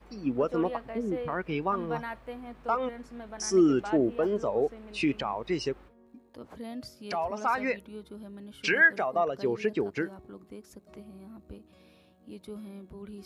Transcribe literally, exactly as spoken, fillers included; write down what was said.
我怎么把地盘给忘了？当四处奔走去找这些，找了仨月，只找到了九十九只。